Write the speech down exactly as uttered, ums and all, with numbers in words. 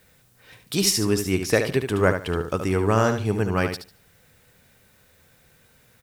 Gisu is the executive director of the Iran Human Rights